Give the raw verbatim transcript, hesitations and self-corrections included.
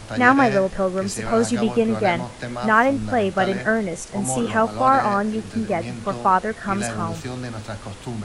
Now, my little pilgrim, suppose you begin again, not in play but in earnest, and see how far on you can get before Father comes home.